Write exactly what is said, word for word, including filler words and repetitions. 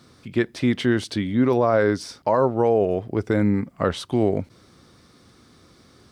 get teachers to utilize our role within our school